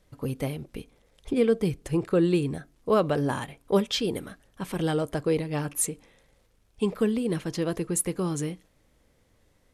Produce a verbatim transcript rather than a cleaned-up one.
A quei tempi, gliel'ho detto, in collina, o a ballare, o al cinema, a far la lotta coi ragazzi. In collina facevate queste cose?